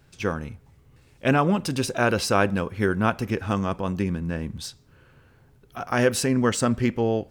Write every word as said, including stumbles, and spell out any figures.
journey. And I want to just add a side note here, not to get hung up on demon names. I have seen where some people